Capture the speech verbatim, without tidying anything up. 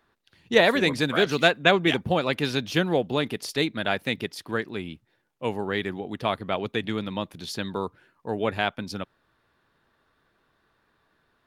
Yeah, everything's individual. That that would be yeah. the point. Like as a general blanket statement, I think it's greatly overrated what we talk about, what they do in the month of December or what happens in a